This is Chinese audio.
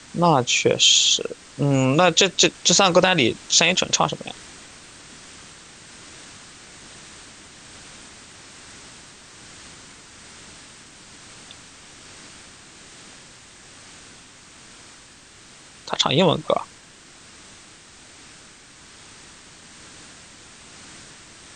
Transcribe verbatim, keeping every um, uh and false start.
那确实，嗯，那这这这三个歌单里，单依纯唱什么呀？他唱英文歌。